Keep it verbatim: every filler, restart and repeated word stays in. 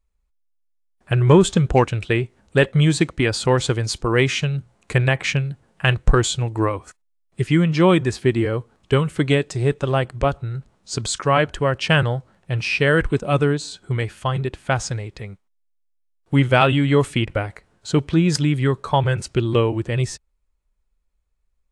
And most importantly, let music be a source of inspiration, connection, and personal growth. If you enjoyed this video, don't forget to hit the like button, subscribe to our channel, and share it with others who may find it fascinating. We value your feedback, so please leave your comments below with any